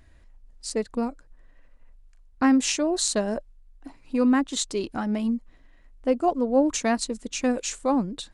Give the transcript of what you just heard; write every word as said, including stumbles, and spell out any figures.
said Gluck. "I am sure, sir, your Majesty, I mean, they got the water out of the church front,